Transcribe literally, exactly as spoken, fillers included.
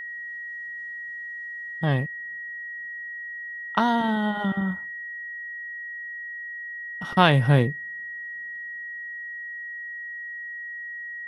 はい。ああ、はいはい。